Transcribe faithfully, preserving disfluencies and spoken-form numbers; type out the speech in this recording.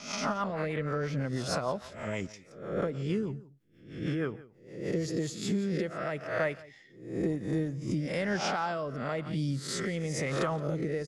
I'm a latent version of yourself. Right. But you, you, there's, there's two different, like, like, The, the, the inner child might be screaming, saying, don't look at this,